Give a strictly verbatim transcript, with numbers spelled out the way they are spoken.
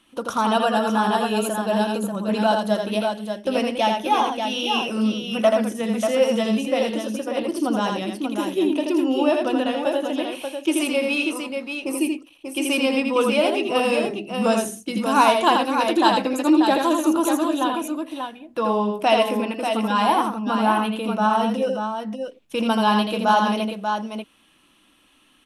तो खाना बना बनाना ये सब करना तो बहुत बड़ी बात हो जाती है। तो मैंने क्या किया कि फटाफट से जल्दी से जल्दी पहले तो सबसे पहले कुछ मंगा लिया ताकि इनका जो मुंह है बंद रहा पता चले किसी ने भी किसी ने भी किसी किसी ने भी बोल दिया कि बस भाई खाना खा तो खिला दे, कम से कम क्या खा सूखा सूखा खिला के सूखा खिला दिया। तो पहले फिर मैंने कुछ मंगाया, मंगाने के बाद फिर मंगाने के बाद मैंने के बाद मैंने